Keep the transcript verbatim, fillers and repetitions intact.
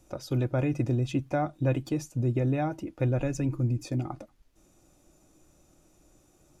sulle pareti delle città la richiesta degli alleati per la resa incondizionata.